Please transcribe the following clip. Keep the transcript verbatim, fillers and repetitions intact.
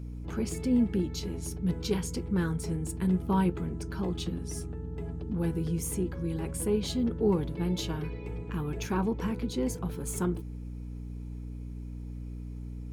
Pristine beaches, majestic mountains, and vibrant cultures. Whether you seek relaxation or adventure, our travel packages offer something.